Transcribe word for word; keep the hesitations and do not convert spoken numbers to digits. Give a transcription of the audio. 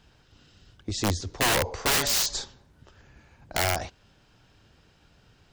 He sees the poor oppressed. Uh,